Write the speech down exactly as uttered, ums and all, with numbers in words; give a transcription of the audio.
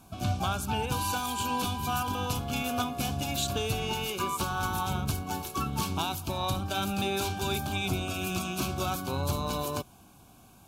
Mas meu São João falou que não quer tristeza. Acorda, meu boi querido, acorda.